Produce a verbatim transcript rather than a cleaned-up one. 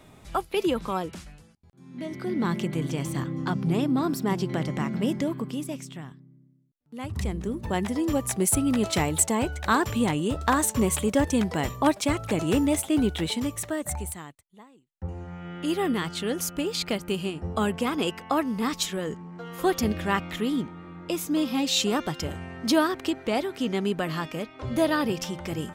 और video call. बिल्कुल माँ के दिल जैसा। अब नए मॉम्स मैजिक बटर पैक में दो cookies extra. Like Chandu, wondering what's missing in your child's diet? आप भी आइए ask nestle dot in पर और चैट करिए नेस्ले न्यूट्रिशन एक्सपर्ट्स के साथ लाइव। ईरा नेचुरल्स पेश करते हैं ऑर्गेनिक और natural foot and crack cream. इसमें है शिया बटर जो आपके पैरों की नमी बढ़ाकर दरारें ठीक करे।